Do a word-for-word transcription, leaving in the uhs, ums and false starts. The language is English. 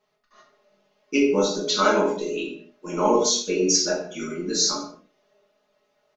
It was the time of day when all of Spain slept during the sun.